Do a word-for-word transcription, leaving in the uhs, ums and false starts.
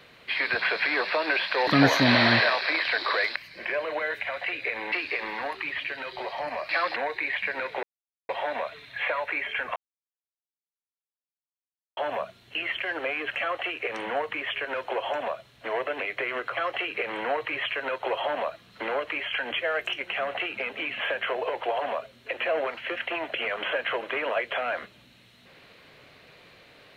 Issued a severe thunderstorm, thunderstorm in southeastern Craig, Delaware County, in, in northeastern Oklahoma, County, northeastern Oklahoma, southeastern Oklahoma, eastern Mays County in northeastern Oklahoma, northern Adair County in northeastern Oklahoma, northeastern Cherokee County in east central Oklahoma, until one fifteen p m Central Daylight Time.